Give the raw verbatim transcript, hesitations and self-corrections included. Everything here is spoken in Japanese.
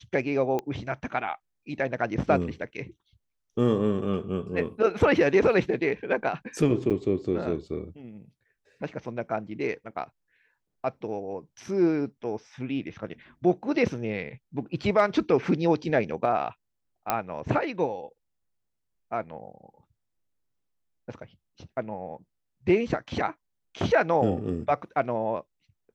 きっかけを失ったからみたいな感じでスタートでしたっけ。うんうんうんうんうん。そうでしたよね、そうでしたよね。なんか、そうそうそうそうそうそう、うん。確かそんな感じで、なんか、あと、にとさんですかね。僕ですね、僕一番ちょっと腑に落ちないのが、あの、最後、あの、なんですか、あの、電車、汽車汽車の、うんうん、あの、